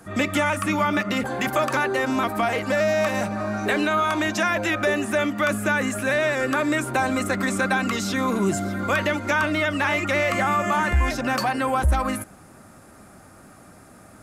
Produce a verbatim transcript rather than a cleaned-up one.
Me can't see what make the, the fuck of them a fight me. Them know how me drive the Benz them precisely. Now me style me say Chriser than the shoes. Where them call name Nike, yo bad push, never know what's how it's.